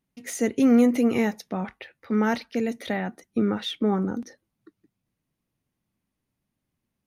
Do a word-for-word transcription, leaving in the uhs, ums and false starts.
Växer ingenting ätbart på mark eller träd i mars månad.